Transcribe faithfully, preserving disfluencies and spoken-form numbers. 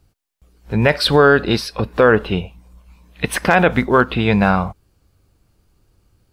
The next word is authority. It's kind of big word to you now.